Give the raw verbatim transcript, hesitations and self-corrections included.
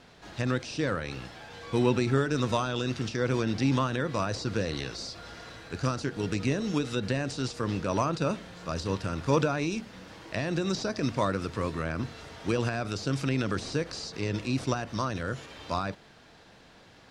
Henrik Schering, who will be heard in the violin concerto in D minor by Sibelius. The concert will begin with the dances from Galanta by Zoltan Kodaly, and in the second part of the program, we'll have the Symphony number six in E-flat minor by